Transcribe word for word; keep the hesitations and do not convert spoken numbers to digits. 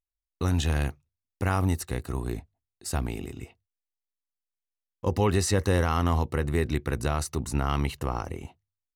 Lenže právnické kruhy sa mýlili. O pol desiatej ráno ho predviedli pred zástup známych tvári.